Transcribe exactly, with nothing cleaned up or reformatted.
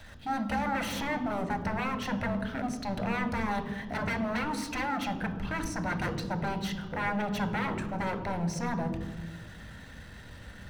He again assured me that the watch had been constant all day, and that no stranger could possibly get to the beach or reach a boat without being sighted.